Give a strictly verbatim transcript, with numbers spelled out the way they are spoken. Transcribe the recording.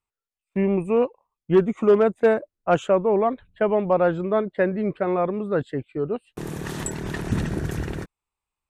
suyumuzu yedi kilometre aşağıda olan Keban Barajı'ndan kendi imkanlarımızla çekiyoruz.